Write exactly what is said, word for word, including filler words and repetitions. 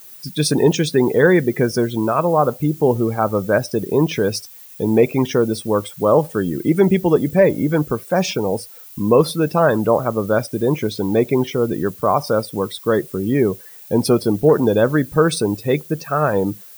It's just an interesting area because there's not a lot of people who have a vested interest in making sure this works well for you. Even people that you pay, even professionals, most of the time don't have a vested interest in making sure that your process works great for you. And so it's important that every person take the time